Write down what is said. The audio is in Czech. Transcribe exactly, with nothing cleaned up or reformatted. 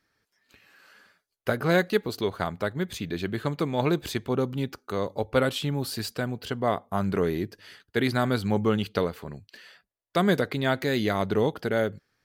Takhle, jak tě poslouchám, tak mi přijde, že bychom to mohli připodobnit k operačnímu systému třeba Android, který známe z mobilních telefonů. Tam je taky nějaké jádro, které